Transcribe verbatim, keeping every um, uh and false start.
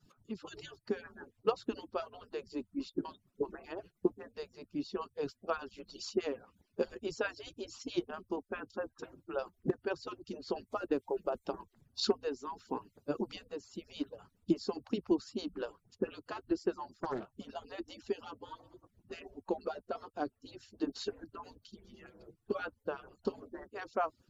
Il faut dire que lorsque nous parlons d'exécution sommaire ou bien d'exécution extrajudiciaire, euh, il s'agit ici, hein, pour faire très simple, des personnes qui ne sont pas des combattants, sont des enfants euh, ou bien des civils qui sont pris pour cible. C'est le cas de ces enfants. Il en est différemment des combattants actifs, de ceux donc qui euh, sont des F A